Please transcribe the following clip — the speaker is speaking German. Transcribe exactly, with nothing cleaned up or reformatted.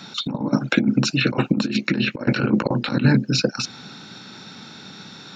Aber finden sich offensichtlich weitere Bauteile des ersten